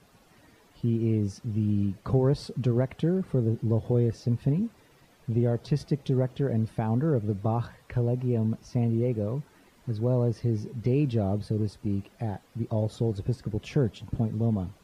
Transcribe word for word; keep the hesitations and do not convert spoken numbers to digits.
He is the chorus director for the La Jolla Symphony, the artistic director and founder of the Bach Collegium San Diego, as well as his day job, so to speak, at the All Souls Episcopal Church in Point Loma.